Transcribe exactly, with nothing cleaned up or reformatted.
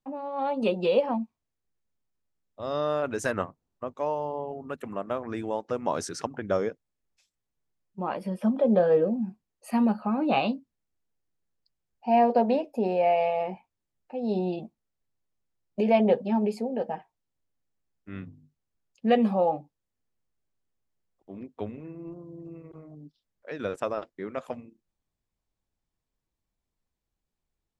Nó dễ dễ không? Ờ, để xem nào. Nó có, nói chung là nó liên quan tới mọi sự sống trên đời á. Mọi sự sống trên đời, đúng hông? Sao mà khó vậy? Theo tôi biết thì, à, cái gì đi lên được nhưng không đi xuống được à? Ừ. Linh hồn. cũng cũng ấy là sao ta, kiểu nó không